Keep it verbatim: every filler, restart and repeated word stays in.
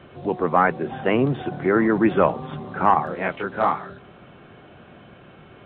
will provide the same superior results car after car.